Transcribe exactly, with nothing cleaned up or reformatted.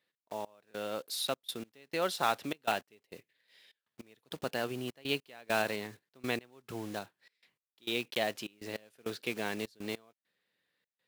और अ, सब सुनते थे और साथ में गाते थे। मेरे को तो पता भी नहीं था ये क्या गा रहे हैं, तो मैंने वो ढूंढा कि ये क्या चीज़ है, फिर उसके गाने सुने और